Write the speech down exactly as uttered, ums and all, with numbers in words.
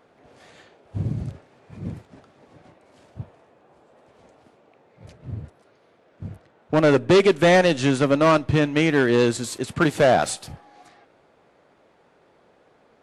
One of the big advantages of a non-pin meter is it's, it's pretty fast.